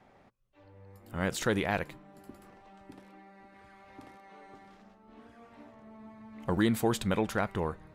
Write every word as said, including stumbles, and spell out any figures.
Alright, let's try the attic. A reinforced metal trapdoor.